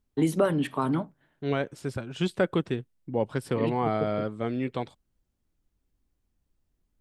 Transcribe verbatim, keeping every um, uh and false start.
Lisbonne, je crois, non? Ouais, c'est ça, juste à côté. Bon, après, c'est Juste vraiment à à côté. vingt minutes en